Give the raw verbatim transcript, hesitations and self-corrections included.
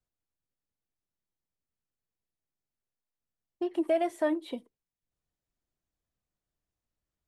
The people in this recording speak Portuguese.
Ih, que interessante.